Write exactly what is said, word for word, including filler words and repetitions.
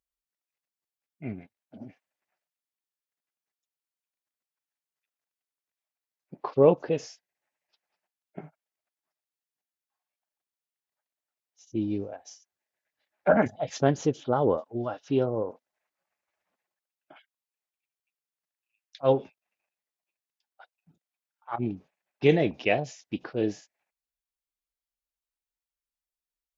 Mm. Crocus. C U S. Expensive flower. Oh, I feel. Oh, I'm gonna guess because